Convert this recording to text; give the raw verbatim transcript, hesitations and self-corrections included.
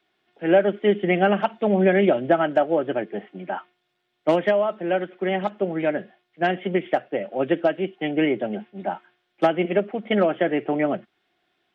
벨라루스에 진행하는 합동훈련을 연장한다고 어제 발표했습니다. 러시아와 벨라루스군의 합동훈련은 지난 십 일 시작돼 어제까지 진행될 예정이었습니다. 블라디미르 푸틴 러시아 대통령은